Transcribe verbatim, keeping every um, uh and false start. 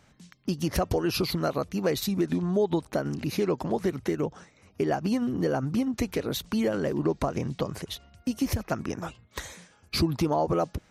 y quizá por eso su narrativa exhibe de un modo tan ligero como certero el ambiente que respira en la Europa de entonces, y quizá también hoy. Su última obra